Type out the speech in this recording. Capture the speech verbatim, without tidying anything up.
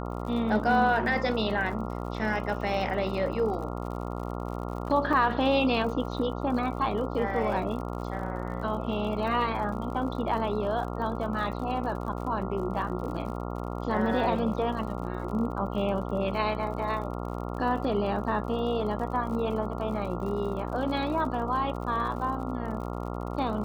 แล้วก็น่าจะมีร้านชากาแฟอะไรเยอะอยู่พวกคาเฟ่แนวชิคๆใช่ไหมถ่ายรูปสวยๆใช่โอเคได้ไม่ต้องคิดอะไรเยอะเราจะมาแค่แบบพักผ่อนดื่มด่ำถูกไหมเราไม่ได้แอดเวนเจอร์ขนาดนั้นโอเคโอเคได้ได้ได้ก็เสร็จแล้วคาเฟ่แล้วก็ตอนเย็นเราจะไปไหนดีเออนะอยากไปไหว้พระบ้างอะแต่